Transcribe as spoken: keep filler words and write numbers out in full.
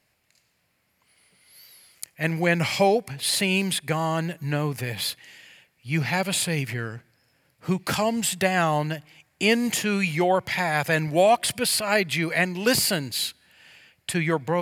And when hope seems gone, know this: you have a Savior who comes down into your path and walks beside you and listens to your broken